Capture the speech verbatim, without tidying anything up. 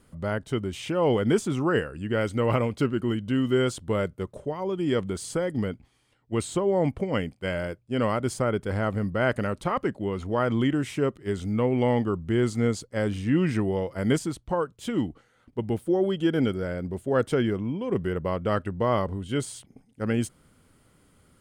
Back to the show, and this is rare. You guys know I don't typically do this, but the quality of the segment was so on point that, you know, I decided to have him back. And our topic was why leadership is no longer business as usual. And this is part two. But before we get into that, and before I tell you a little bit about Doctor Bob, who's just, I mean, he's